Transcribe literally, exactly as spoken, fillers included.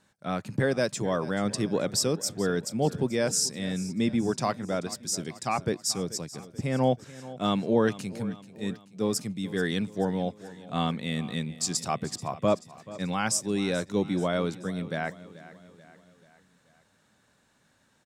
Uh, compare that to our roundtable episodes where it's multiple guests and maybe we're talking about a specific topic, so it's like a panel, um, or it can com it, those can be very informal um, and, and just topics pop up. And lastly, uh, Go B Y O is bringing back